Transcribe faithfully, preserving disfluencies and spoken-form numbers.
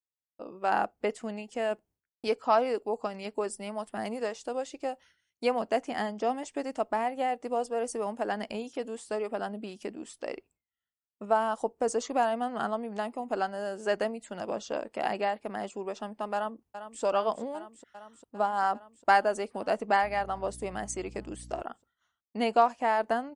و بتونی که یه کاری بکنی، یه گزینه مطمئنی داشته باشی که یه مدتی انجامش بدی تا برگردی باز برسی به اون پلن A که دوست داری و پلن B که دوست داری. و خب پزشکی برای من الان میبینم که اون پلن زده میتونه باشه که اگر که مجبور بشم میتونم برم برم سراغ اون و بعد از یک مدتی برگردم باز توی مسیری که دوست دارم. نگاه کردن